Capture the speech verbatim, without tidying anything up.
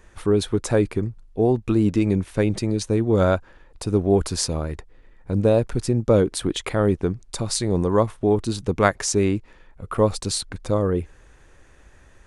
for us were taken, all bleeding and fainting as they were, to the waterside, and there put in boats which carried them, tossing on the rough waters of the Black Sea, across to Scutari.